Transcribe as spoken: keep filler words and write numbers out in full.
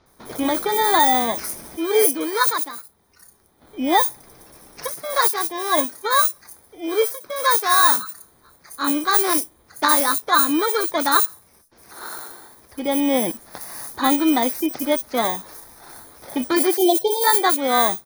정말 끊을래요. 우리 놀러 가자. 예? 소풍 가자고. 어? 우리 소풍 가자. 안 가면 나 약도 안 먹을 거다. 도련님, 방금 말씀드렸죠. 뒷불 드시면 큰일 난다고요.